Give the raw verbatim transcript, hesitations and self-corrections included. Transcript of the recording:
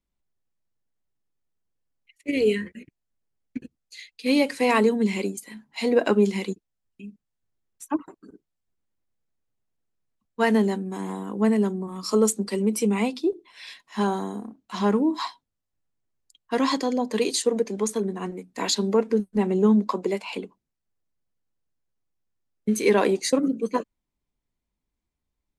كفاية. هي كفاية عليهم الهريسة، حلوة أوي الهريسة دي. صح؟ وأنا لمّا وأنا لمّا أخلّص مكالمتي معاكِ ه هاروح هاروح أطلّع طريقة شوربة البصل من على النت، عشان برضه نعمل لهم مقبلات حلوة. أنتِ إيه رأيِك؟ شوربة بصل